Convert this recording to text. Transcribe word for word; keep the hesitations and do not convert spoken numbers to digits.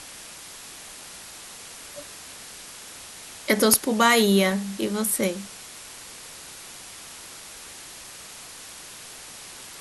Eu torço pro Bahia. E você?